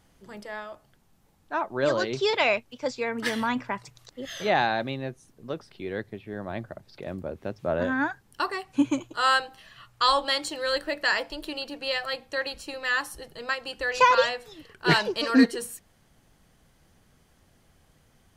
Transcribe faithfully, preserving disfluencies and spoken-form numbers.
point out? Not really. You look cuter because you're your Minecraft skin. Yeah, I mean it's it looks cuter because you're a Minecraft skin, but that's about uh-huh. it. Okay. um, I'll mention really quick that I think you need to be at like thirty-two mass. It, it might be thirty-five um, in order to.